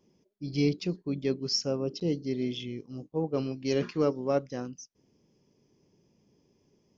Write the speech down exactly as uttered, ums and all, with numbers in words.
Igihe cyo kujya gusaba cyegereje umukobwa amubwira ko iwabo babyanze